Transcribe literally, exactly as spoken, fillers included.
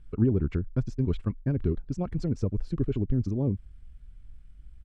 But real literature, as distinguished from anecdote, does not concern itself with superficial appearances alone.